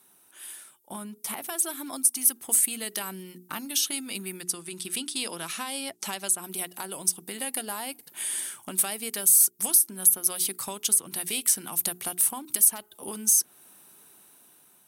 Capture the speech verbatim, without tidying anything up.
Und teilweise haben uns diese Profile dann angeschrieben, irgendwie mit so Winky Winky oder Hi. Teilweise haben die halt alle unsere Bilder geliked. Und weil wir das wussten, dass da solche Coaches unterwegs sind auf der Plattform, das hat uns